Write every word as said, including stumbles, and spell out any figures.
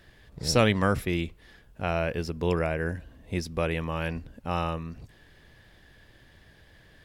Yeah. Sonny Murphy uh, is a bull rider. He's a buddy of mine. Um,